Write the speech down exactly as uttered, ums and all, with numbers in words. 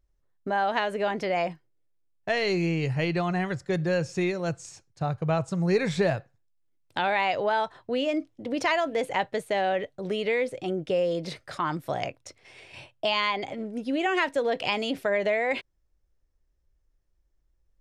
Mo, how's it going today? Hey, how you doing, Amber? It's good to see you. Let's talk about some leadership. All right. Well, we in, we titled this episode Leaders Engage Conflict. And we don't have to look any further